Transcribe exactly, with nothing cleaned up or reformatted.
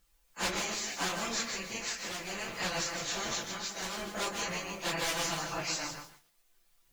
A més, alguns crítics cregueren que les cançons no estaven pròpiament integrades a la farsa.